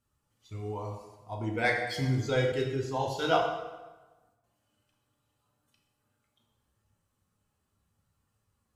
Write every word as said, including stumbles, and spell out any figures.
So uh, I'll be back as soon as I get this all set up.